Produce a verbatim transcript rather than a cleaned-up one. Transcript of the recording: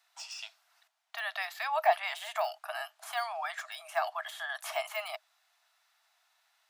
即兴。对对对，所以我感觉也是这种可能先入为主的印象，或者是前些年